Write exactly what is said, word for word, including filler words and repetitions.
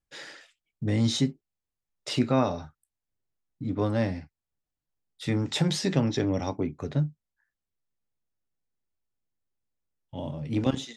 맨시티가 이번에 지금 챔스 경쟁을 하고 있거든. 어, 이번 시